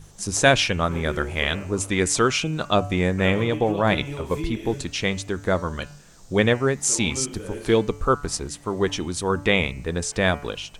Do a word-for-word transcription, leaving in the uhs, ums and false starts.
Secession, on the other hand, was the assertion of the inalienable right of a people to change their government whenever it ceased to fulfill the purposes for which it was ordained and established.